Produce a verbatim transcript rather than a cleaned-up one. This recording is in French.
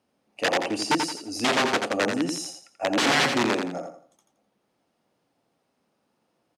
quarante-six zéro quatre-vingt-dix à L'Île-d'Hélène